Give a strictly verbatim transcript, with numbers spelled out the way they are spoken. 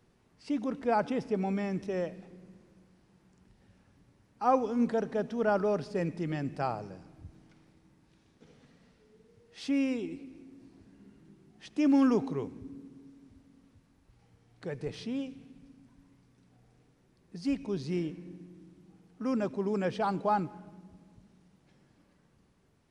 Sigur că aceste momente au încărcătura lor sentimentală și știm un lucru, că deși zi cu zi, lună cu lună și an cu an,